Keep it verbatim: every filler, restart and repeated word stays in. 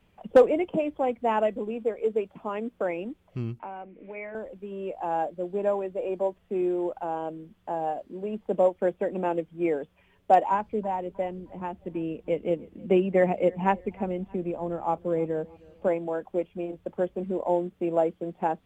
So in a case like that, I believe there is a time frame hmm. um, where the uh, the widow is able to um, uh, lease the boat for a certain amount of years. But after that, it then has to be it, it they either it has to come into the owner operator framework, which means the person who owns the license has